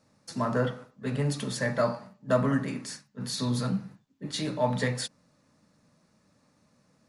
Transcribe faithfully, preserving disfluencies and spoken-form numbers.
Susan's mother begins to set up double dates with Susan, which she objects to.